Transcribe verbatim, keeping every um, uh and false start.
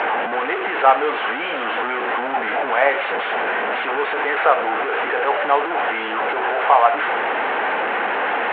monetizar meus vídeos no YouTube com AdSense. Se você tem essa dúvida, fica até o final do vídeo que eu vou falar de fundo.